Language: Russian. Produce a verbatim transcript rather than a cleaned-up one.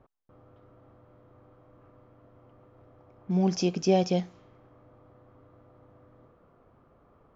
мультик дядя